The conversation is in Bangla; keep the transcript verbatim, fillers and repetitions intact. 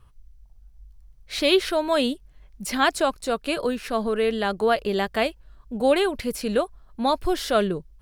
সেই সময়েই ঝাঁ চকচকে ওই শহরের লাগোয়া এলাকায় গড়ে উঠেছিল মফস্‌সলও